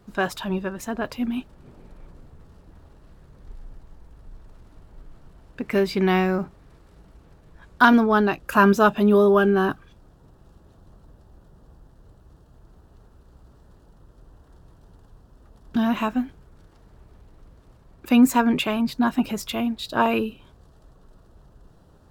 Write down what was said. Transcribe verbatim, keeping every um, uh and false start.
The first time you've ever said that to me. Because, you know, I'm the one that clams up and you're the one that... No, I haven't. Things haven't changed. Nothing has changed. I...